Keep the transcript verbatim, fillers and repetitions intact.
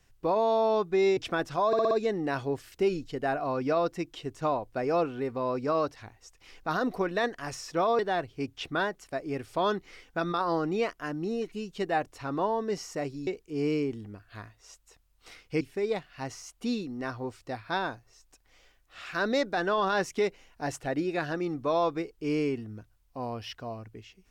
باب حکمت‌های نهفته‌ای که در آیات کتاب و یا روایات هست و هم کلاً اسرار در حکمت و عرفان و معانی عمیقی که در تمام صحیح علم هست. حیفه هستی نهفته هست. همه بنا هست که از طریق همین باب علم آشکار بشه.